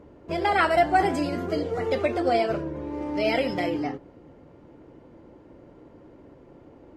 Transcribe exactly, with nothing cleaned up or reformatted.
എന്നാൽ അവരെ പോലെ ജീവിതത്തിൽ ഒറ്റപ്പെട്ടു പോയവർ വേറെ ഉണ്ടായില്ല.